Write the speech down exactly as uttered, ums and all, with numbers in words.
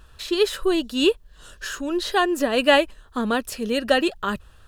শেষ হয়ে গিয়ে শুনশান জায়গায় আমার ছেলের গাড়ি আটকে